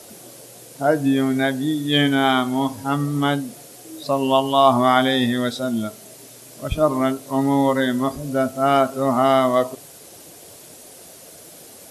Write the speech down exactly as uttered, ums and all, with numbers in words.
هدي نبينا محمد صلى الله عليه وسلم، وشر الأمور محدثاتها وكل